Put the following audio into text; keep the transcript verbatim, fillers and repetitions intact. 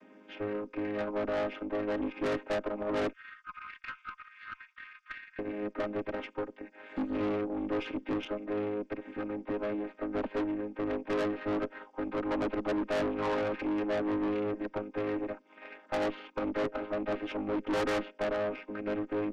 que agora a Xunta de Galicia está a promover eh, plan de transporte e un dos sitios onde precisamente vai estenderse evidentemente vai ser o entorno metropolitano e a cidade de, de Pontevedra. As vantaxes son moi claras para os menores de